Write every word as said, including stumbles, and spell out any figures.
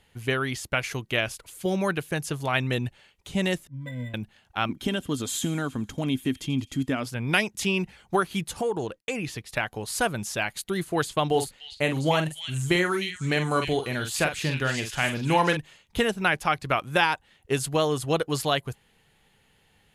very special guest, former defensive lineman Kenneth Mann. Um, Kenneth was a Sooner from twenty fifteen to two thousand nineteen, where he totaled eighty-six tackles, seven sacks, three forced fumbles, and one very memorable interception during his time in Norman. Kenneth and I talked about that, as well as what it was like with